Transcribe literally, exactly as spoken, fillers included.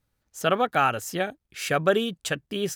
सर्वकारस्य शबरी छत्तीस